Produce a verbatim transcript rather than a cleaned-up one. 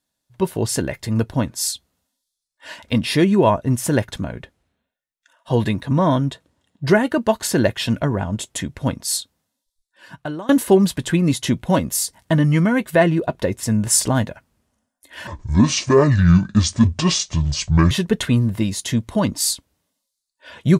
before selecting the points. Ensure you are in select mode. Holding Command, drag a box selection around two points. A line forms between these two points and a numeric value updates in the slider. This value is the distance measured between these two points. You